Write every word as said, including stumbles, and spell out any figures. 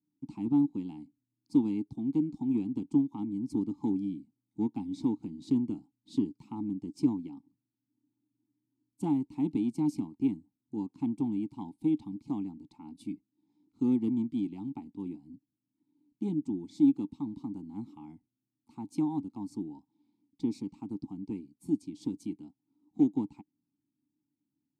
台湾回来，作为同根同源的中华民族的后裔，我感受很深的是他们的教养。在台北一家小店，我看中了一套非常漂亮的茶具，合人民币两百多元。店主是一个胖胖的男孩，他骄傲地告诉我，这是他的团队自己设计的，获过台。